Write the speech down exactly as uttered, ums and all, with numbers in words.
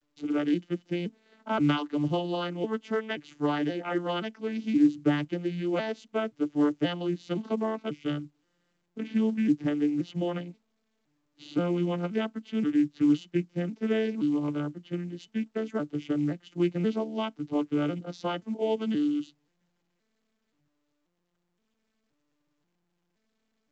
At eight fifteen, uh, Malcolm Holine will return next Friday. Ironically, he is back in the U S, but for a family Simcha Baruch Hashem, which he will be attending this morning. So we won't have the opportunity to speak to him today. We will have an opportunity to speak to Bezrat Hashem next week, and there's a lot to talk about, and aside from all the news.